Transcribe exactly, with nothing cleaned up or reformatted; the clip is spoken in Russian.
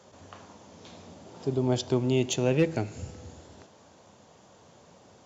Ты думаешь, ты умнее человека?